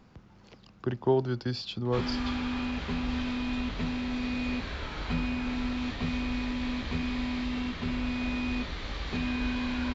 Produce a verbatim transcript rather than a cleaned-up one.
прикол две тысячи двадцать